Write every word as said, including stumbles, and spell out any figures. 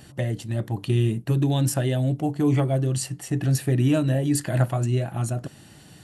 Pet, né? Porque todo ano saía um porque os jogadores se, se transferiam, né? E os caras faziam as